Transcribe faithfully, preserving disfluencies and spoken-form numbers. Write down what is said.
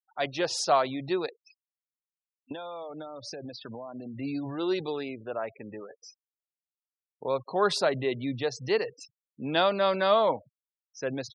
I just saw you do it." "No, no," said Mister Blondin. "Do you really believe that I can do it?" "Well, of course I did. You just did it." "No, no, no," said Mister